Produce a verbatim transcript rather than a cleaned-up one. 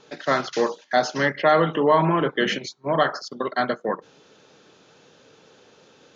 Public transport has made travel to warmer locations more accessible and affordable.